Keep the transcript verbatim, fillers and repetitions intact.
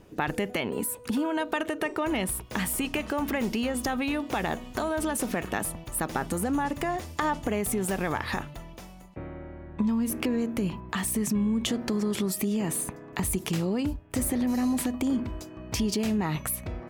parte tenis y una parte tacones. Así que compra en D S W para todas las ofertas. Zapatos de marca a precios de rebaja. No es que vete, haces mucho todos los días. Así que hoy te celebramos a ti. T J Maxx.